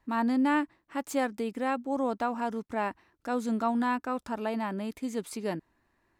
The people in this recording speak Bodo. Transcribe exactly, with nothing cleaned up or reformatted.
मानोना हाथियार दैग्रा बर' दावहारूफ्रा गावजों गावना गावथारलायनानै थैजोबसिगोन.